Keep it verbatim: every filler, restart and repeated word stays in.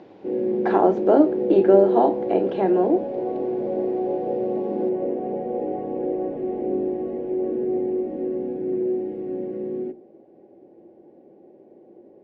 Carlsberg, Eaglehawk and Camel.